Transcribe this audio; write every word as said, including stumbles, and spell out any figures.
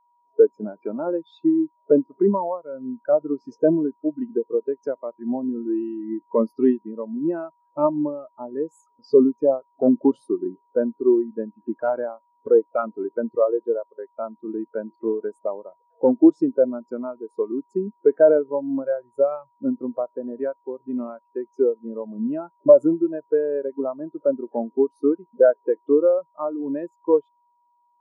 universității naționale și pentru prima oară în cadrul sistemului public de protecție a patrimoniului construit din România am ales soluția concursului pentru identificarea proiectantului, pentru alegerea proiectantului pentru restaurare. Concurs internațional de soluții pe care îl vom realiza într-un parteneriat cu Ordinul Arhitecților din România, bazându-ne pe regulamentul pentru concursuri de arhitectură al UNESCO.